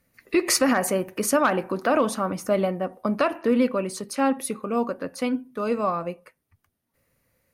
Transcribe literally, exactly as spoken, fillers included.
Üks väheseid, kes avalikult arusaamist väljendab, on Tartu Ülikooli sotsiaalpsühholoogia dotsent Toivo Aavik.